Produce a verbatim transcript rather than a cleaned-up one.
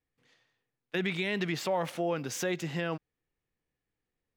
They began to be sorrowful and to say to him,